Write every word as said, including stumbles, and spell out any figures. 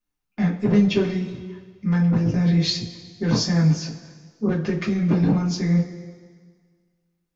And eventually, man will nourish your sense, where the game will once again